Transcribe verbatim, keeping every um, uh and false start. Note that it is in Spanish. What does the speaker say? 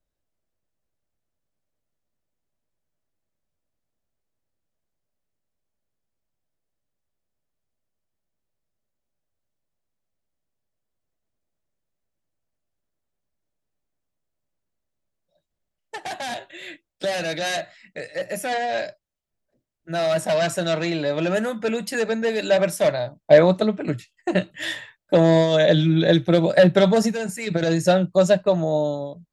Claro, claro. E- e- Esa, no, esa weá son horrible. Por lo menos un peluche depende de la persona. A mí me gustan los peluches. Como el, el, propo- el propósito en sí, pero si son cosas como